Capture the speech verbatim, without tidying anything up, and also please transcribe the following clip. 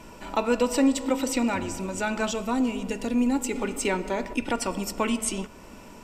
aby docenić profesjonalizm, zaangażowanie i determinację policjantek i pracownic policji.